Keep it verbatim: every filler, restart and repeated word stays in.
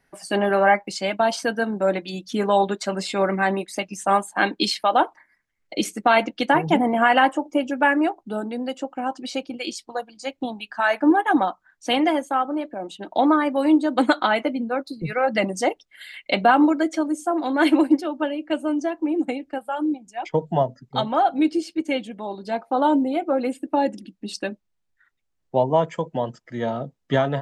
profesyonel olarak bir şeye başladım. Böyle bir iki yıl oldu çalışıyorum. Hem yüksek lisans hem iş falan. İstifa edip Hı giderken hı. hani hala çok tecrübem yok. Döndüğümde çok rahat bir şekilde iş bulabilecek miyim bir kaygım var ama senin de hesabını yapıyorum şimdi. on ay boyunca bana ayda bin dört yüz euro ödenecek. E ben burada çalışsam on ay boyunca o parayı kazanacak mıyım? Hayır, kazanmayacağım. Çok mantıklı. Ama müthiş bir tecrübe olacak falan diye böyle istifa edip gitmiştim. Vallahi çok mantıklı ya. Yani